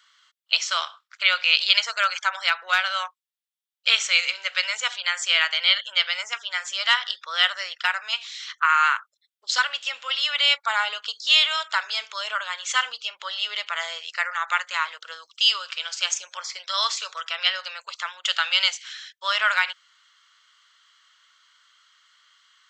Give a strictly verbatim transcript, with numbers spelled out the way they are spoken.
Eso creo que, y en eso creo que estamos de acuerdo. Ese, independencia financiera, tener independencia financiera y poder dedicarme a usar mi tiempo libre para lo que quiero, también poder organizar mi tiempo libre para dedicar una parte a lo productivo y que no sea cien por ciento ocio, porque a mí algo que me cuesta mucho también es poder organizar